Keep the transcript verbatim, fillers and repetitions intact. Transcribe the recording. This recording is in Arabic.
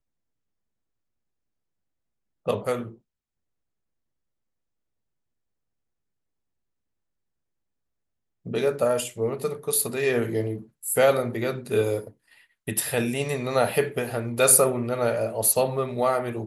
طب حلو. بجد عاش بجد القصة دي، يعني فعلا بجد آه، بتخليني إن أنا أحب هندسة وإن أنا أصمم وأعمل